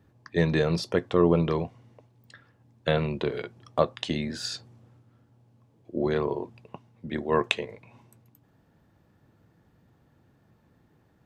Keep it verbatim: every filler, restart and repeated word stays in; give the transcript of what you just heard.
in the inspector window, and the hotkeys will be working.